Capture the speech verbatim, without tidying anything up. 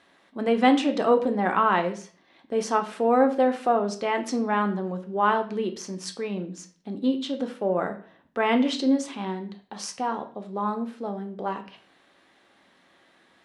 When they ventured to open their eyes, they saw four of their foes dancing round them with wild leaps and screams, and each of the four brandished in his hand a scalp of long flowing black hair.